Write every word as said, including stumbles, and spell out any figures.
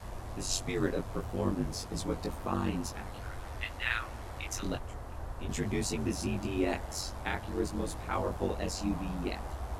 The spirit of performance is what defines Acura, and now it's electric. Introducing the Z D X, Acura's most powerful S U V yet.